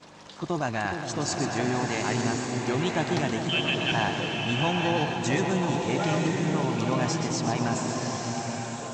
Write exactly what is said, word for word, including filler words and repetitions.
言葉が等しく重要であります。読み書きができない方、日本語を十分に経験できるのを見逃してしまいます。